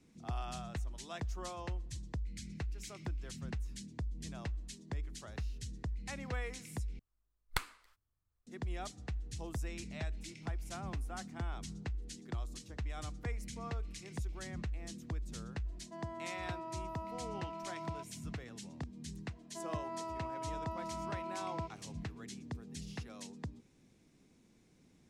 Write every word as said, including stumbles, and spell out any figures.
uh, some electro, just something different, you know, make it fresh. Anyways, hit me up, Jose at deep pipe sounds dot com. You can also check me out on Facebook, Instagram, and Twitter, and the full track list is available. So if you don't have any other questions right now, I hope you're ready for this show.